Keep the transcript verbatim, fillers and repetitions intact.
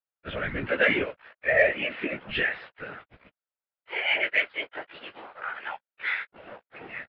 sono inventata io, è l'Infinite Jest. Ed è tentativo, no.